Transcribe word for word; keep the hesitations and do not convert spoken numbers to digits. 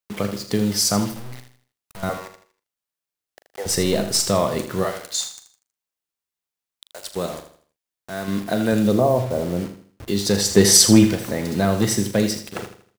like it's doing something. Um, you can see at the start it grows as well. Um, and then the last element is just this sweeper thing. Now this is basically